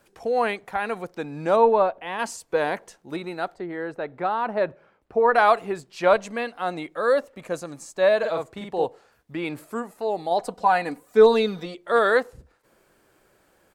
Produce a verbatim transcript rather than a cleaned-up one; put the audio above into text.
point, kind of with the Noah aspect leading up to here, is that God had poured out His judgment on the earth because of instead of people being fruitful, multiplying, and filling the earth,